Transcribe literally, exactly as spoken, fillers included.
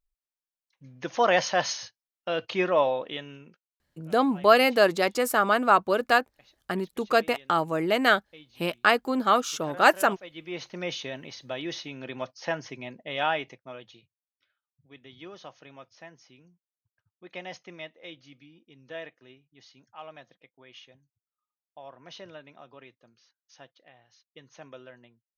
The forest has a key role in एकदम बरें दर्ज्याचें सामान वापरतात आनी तुका तें आवडलें ना हें आयकून हांव शॉकाद सामको. I G B estimation is by using remote sensing and A I technology. With the use of remote sensing, we can estimate A G B indirectly using allometric equation or machine learning algorithms such as ensemble learning.